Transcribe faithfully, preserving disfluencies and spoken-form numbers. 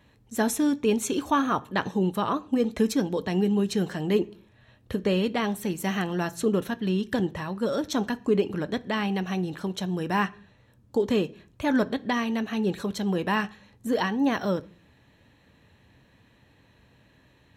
Giáo sư tiến sĩ khoa học Đặng Hùng Võ, nguyên Thứ trưởng Bộ Tài nguyên Môi trường khẳng định, thực tế đang xảy ra hàng loạt xung đột pháp lý cần tháo gỡ trong các quy định của Luật Đất đai năm hai nghìn không trăm mười ba. Cụ thể, theo Luật Đất đai năm hai nghìn không trăm mười ba, dự án nhà ở